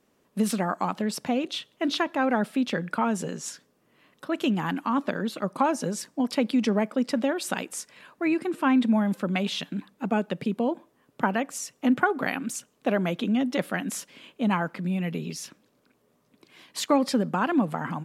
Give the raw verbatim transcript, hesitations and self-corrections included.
Visit our authors page and check out our featured causes. Clicking on authors or causes will take you directly to their sites, where you can find more information about the people, products, and programs that are making a difference in our communities. Scroll to the bottom of our homepage